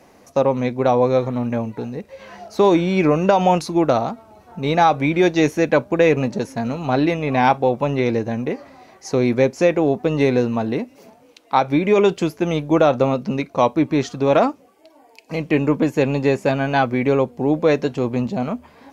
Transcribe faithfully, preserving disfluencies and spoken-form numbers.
చేస్తారో మీకు కూడా అవగాహన ఉండే ఉంటుంది. సో ఈ రెండు అమౌంట్స్ కూడా నేను ఆ వీడియో చేసేటప్పుడే ఎర్న్ చేశాను. మళ్ళీ నేను యాప్ ఓపెన్ చేయలేదండి. సో ఈ వెబ్సైట్ ఓపెన్ చేయలేదు. మళ్ళీ ఆ వీడియోలో చూస్తే మీకు కూడా అర్థమవుతుంది. కాపీ పేస్ట్ ద్వారా నేను టెన్ రూపీస్ ఎర్న్ చేశానని ఆ వీడియోలో ప్రూఫ్ అయితే చూపించాను.